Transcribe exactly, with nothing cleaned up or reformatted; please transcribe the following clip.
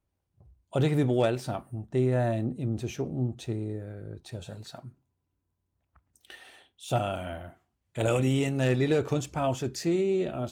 Og det kan vi bruge alle sammen. Det er en invitation til, til os alle sammen. Så jeg laver lige en lille kunstpause til, og